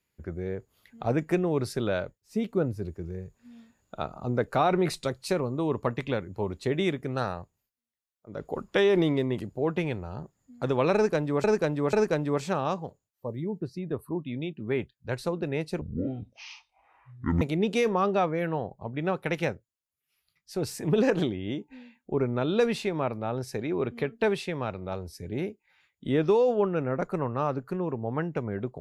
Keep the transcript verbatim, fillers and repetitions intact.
இருக்குது, அதுக்குன்னு ஒரு சில சீக்வன்ஸ் இருக்குது. அந்த கார்மிக் ஸ்ட்ரக்சர் வந்து ஒரு பர்டிகுலர், இப்போ ஒரு செடி இருக்குன்னா அந்த கொட்டையை நீங்கள் இன்றைக்கி போட்டிங்கன்னா அது வளர்றதுக்கு அஞ்சு வருஷத்துக்கு அஞ்சு வருஷத்துக்கு அஞ்சு வருஷம் ஆகும். For you to see the fruit you need to wait. That's how the nature. எனக்கு இன்றைக்கே மாங்காய் வேணும் அப்படின்னா கிடைக்காது. ஸோ சிமிலர்லி ஒரு நல்ல விஷயமா இருந்தாலும் சரி, ஒரு கெட்ட விஷயமா இருந்தாலும் சரி, ஏதோ ஒன்று நடக்கணும்னா அதுக்குன்னு ஒரு மொமெண்டம் எடுக்கும்.